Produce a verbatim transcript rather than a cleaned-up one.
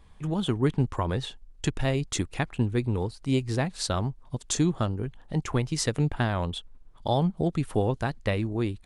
It was a written promise to pay to Captain Vignoles the exact sum of two hundred and twenty-seven pounds on or before that day week.